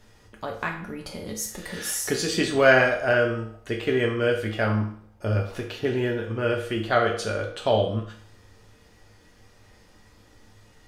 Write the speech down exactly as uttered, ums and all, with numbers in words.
like angry tears because because this is where um, the Cillian Murphy cam uh, the Cillian Murphy character Tom